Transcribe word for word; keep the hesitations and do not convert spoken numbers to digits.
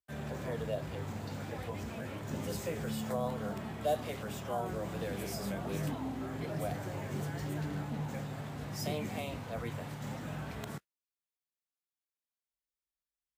compared to that paper. This paper's stronger. That paper's stronger over there. This is weaker. Get wet. Same paint, everything.